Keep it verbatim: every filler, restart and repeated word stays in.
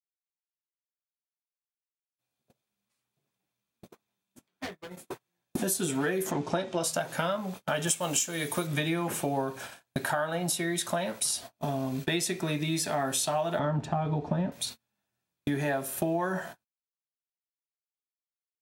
Hi everybody, this is Ray from clamp plus dot com. I just wanted to show you a quick video for the Carlane series clamps. Um, basically these are solid arm toggle clamps. You have four